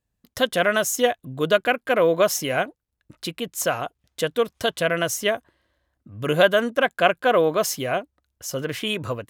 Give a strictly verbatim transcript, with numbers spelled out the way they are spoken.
चतुर्थचरणस्य गुदकर्करोगस्य चिकित्सा चतुर्थचरणस्य बृहदन्त्रकर्करोगस्य सदृशी भवति।